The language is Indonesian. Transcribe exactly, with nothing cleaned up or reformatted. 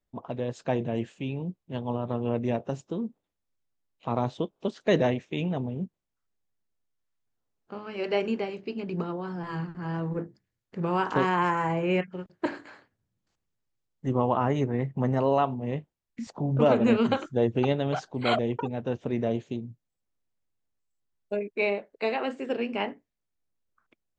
ada skydiving yang olahraga di atas tuh, parasut, terus skydiving namanya. Oh ya udah, ini diving yang di bawah lah, di bawah air. Di bawah air ya, menyelam ya, scuba kan. Divingnya namanya scuba diving atau free diving. Oke, kakak pasti sering kan?